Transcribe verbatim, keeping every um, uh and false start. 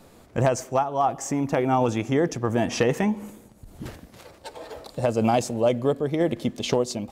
It has flat lock seam technology here to prevent chafing. It has a nice leg gripper here to keep the shorts in